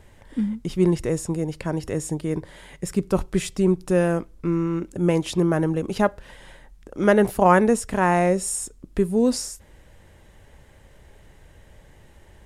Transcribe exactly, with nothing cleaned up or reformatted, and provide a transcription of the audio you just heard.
Mhm. Ich will nicht essen gehen, ich kann nicht essen gehen. Es gibt doch bestimmte mh, Menschen in meinem Leben. Ich habe meinen Freundeskreis bewusst